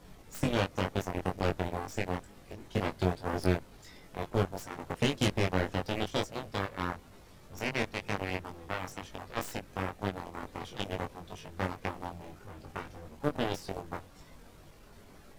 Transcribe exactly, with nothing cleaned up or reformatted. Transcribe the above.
Szíjattal közelített Belgrád ki lett töltve az ő korpuszának a fényképével, és azt mondta az évértékelőjében, a választásként azt hitte, hogy megváltás ennyire fontos, hogy bele kell vennünk a pártolók a kompromisszumokba.